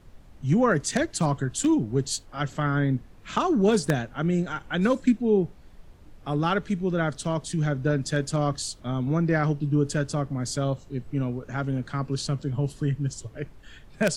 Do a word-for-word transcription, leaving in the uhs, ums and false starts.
you are a tech talker too, which I find. How was that? I mean, I, I know people, a lot of people that I've talked to have done TED Talks. Um, one day I hope to do a TED Talk myself, if, you know, having accomplished something, hopefully in this life. That's